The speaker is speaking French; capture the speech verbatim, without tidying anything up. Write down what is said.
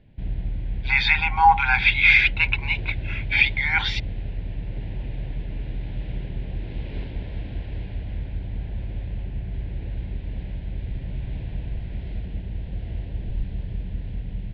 Les éléments de la fiche technique figurent...